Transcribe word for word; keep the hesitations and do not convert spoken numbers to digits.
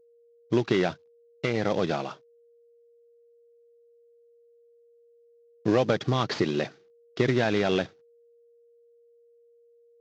Lukija Eero Ojala. Robert Marksille, kirjailijalle